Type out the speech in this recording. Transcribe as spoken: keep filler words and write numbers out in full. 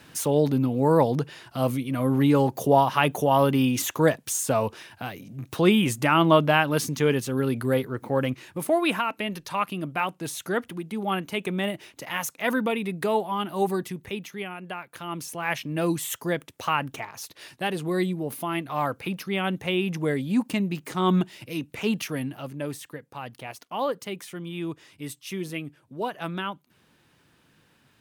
sold in the world of, you know, real qual- high quality scripts. So uh, please download that, listen to it. It's a really great recording. Before we hop into talking about the script, we do want to take a minute to ask everybody to go on over to patreon.com slash no script podcast. That is where you will find our Patreon page where you can become a patron of No Script Podcast. All it takes from you is choosing what amount